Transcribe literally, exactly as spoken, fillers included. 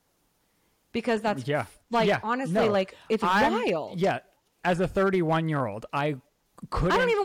Because that's yeah. like, yeah. honestly, no. like, it's I, wild. Yeah. As a thirty-one year old, I couldn't. I don't even